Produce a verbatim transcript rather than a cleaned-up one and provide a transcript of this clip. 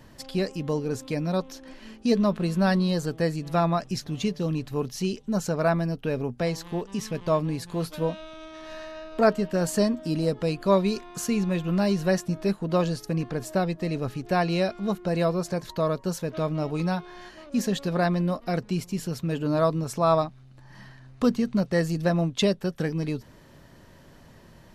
и българския народ и едно признание за тези двама изключителни творци на съвременното европейско и световно изкуство. Братята Асен и Илия Пейкови са измежду най-известните художествени представители в Италия в периода след Втората световна война и същевременно артисти с международна слава. Пътят на тези две момчета, тръгнали от